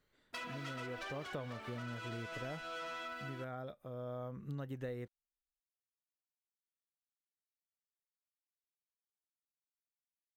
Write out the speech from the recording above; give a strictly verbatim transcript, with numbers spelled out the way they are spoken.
minél jobb tartalmak jönnek létre, mivel uh, nagy idejét